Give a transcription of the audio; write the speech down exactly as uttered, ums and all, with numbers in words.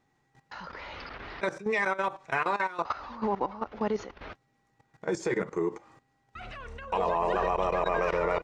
What is it? He's taking a poop.